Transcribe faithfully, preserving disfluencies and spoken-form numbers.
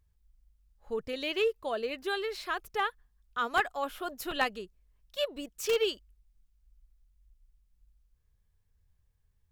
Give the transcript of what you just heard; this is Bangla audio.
হোটেলের এই কলের জলের স্বাদটা আমার অসহ্য লাগে। কি বিচ্ছিরি!